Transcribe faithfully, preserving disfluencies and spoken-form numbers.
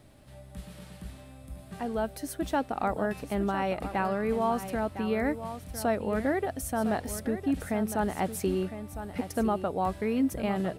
I love to switch out the artwork in my gallery walls throughout the year, so I ordered some spooky prints on Etsy, picked them up at Walgreens, and